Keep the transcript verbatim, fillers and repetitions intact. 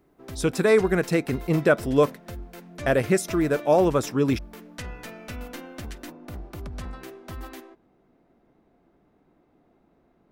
So today we're going to take an in-depth look at a history that all of us really